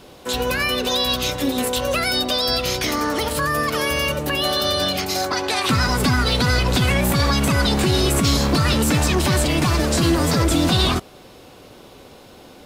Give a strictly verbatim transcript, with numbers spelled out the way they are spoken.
Can I be, please can I be colorful and free? What the hell's going on? Can someone tell me please? Why I'm switching faster than the channels on T V?